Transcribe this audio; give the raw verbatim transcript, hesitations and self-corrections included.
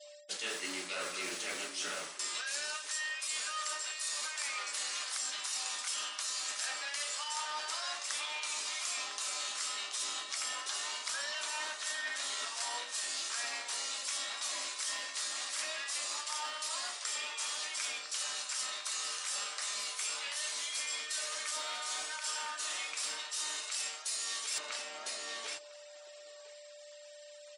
Then you gotta believe it's taking a trap.